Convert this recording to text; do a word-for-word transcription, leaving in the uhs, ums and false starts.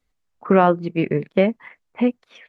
kuralcı bir ülke. Tek